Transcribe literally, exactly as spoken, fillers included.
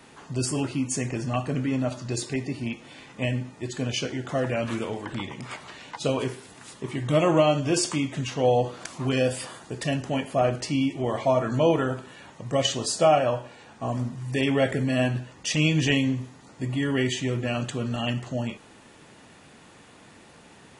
this little heat sink is not going to be enough to dissipate the heat, and it's going to shut your car down due to overheating. So if, if you're going to run this speed control with the ten point five T or hotter motor, a brushless style, um, they recommend changing the gear ratio down to a nine point